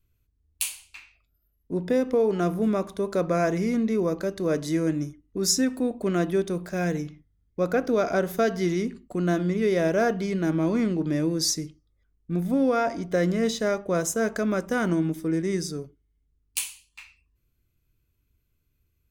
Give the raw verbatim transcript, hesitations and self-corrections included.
Upepo unavuma kutoka bahari Hindi wakati wa jioni. Usiku kuna joto kali. Wakati wa alfajiri kuna milio ya radi na mawingu meusi. Mvua itanyesha kwa saa kama tano mfululizo.